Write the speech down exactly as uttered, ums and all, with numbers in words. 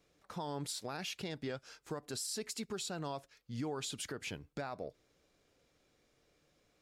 com slash Campea for up to sixty percent off your subscription. Babbel.